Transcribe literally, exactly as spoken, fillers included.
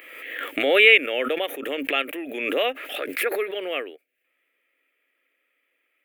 মই এই নৰ্দমা শোধন প্লাণ্টটোৰ গোন্ধ সহ্য কৰিব নোৱাৰোঁ।